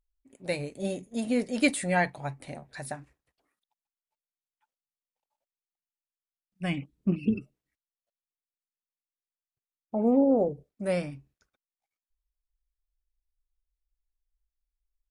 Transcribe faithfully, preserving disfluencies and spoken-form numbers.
네, 이, 이게, 이게 중요할 것 같아요, 가장. 네. 오, 네.